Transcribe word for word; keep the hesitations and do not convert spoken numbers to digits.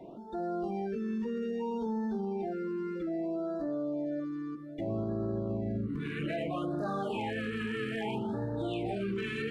Me levantaré y volveré